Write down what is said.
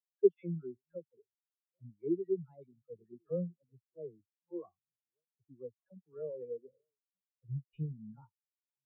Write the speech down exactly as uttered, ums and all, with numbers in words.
fishing grew skillfully, and waited in hiding for the return of the slave Huram, if he was temporarily away, but he came not.